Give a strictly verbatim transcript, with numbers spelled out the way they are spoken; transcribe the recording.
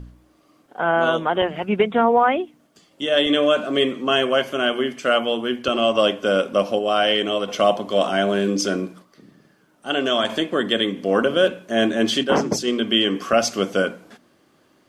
Um, well, I don't. Have you been to Hawaii? Yeah, you know what? I mean, my wife and I, we've traveled. We've done all the, like the, the Hawaii and all the tropical islands, and I don't know. I think we're getting bored of it, and, and she doesn't seem to be impressed with it.